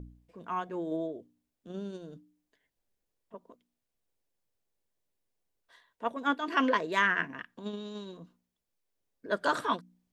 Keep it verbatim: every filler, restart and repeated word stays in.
คุณอ้อดูอืมเพราะคุณเพราะคุณอ้อต้องทำหลายอย่างอ่ะอืมแล้วก็ของ